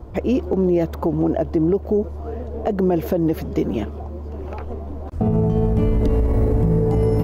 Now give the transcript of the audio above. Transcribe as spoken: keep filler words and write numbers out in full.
حقيقة أمنياتكم ونقدم لكم أجمل فن في الدنيا.